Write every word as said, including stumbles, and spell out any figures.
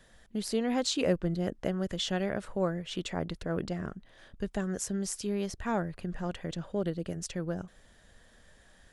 No sooner had she opened it than with a shudder of horror she tried to throw it down, but found that some mysterious power compelled her to hold it against her will.